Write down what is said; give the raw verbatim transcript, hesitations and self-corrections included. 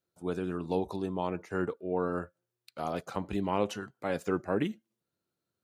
whether they're locally monitored or uh, like company monitored by a third party?